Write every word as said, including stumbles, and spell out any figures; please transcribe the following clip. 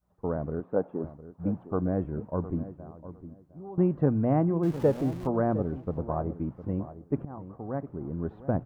parameters such as beats per measure or beat value. You will need to manually set these parameters for the body beat sync to count correctly in respect